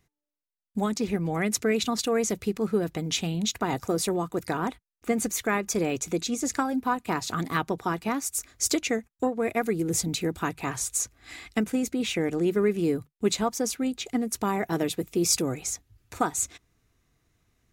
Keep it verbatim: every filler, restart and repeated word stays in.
Want to hear more inspirational stories of people who have been changed by a closer walk with God? Then subscribe today to the Jesus Calling podcast on Apple Podcasts, Stitcher, or wherever you listen to your podcasts. And please be sure to leave a review, which helps us reach and inspire others with these stories. Plus,